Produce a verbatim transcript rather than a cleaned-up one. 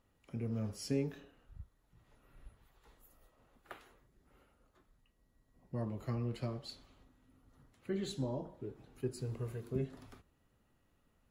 Undermount sink. Marble countertops. Pretty small, but fits in perfectly.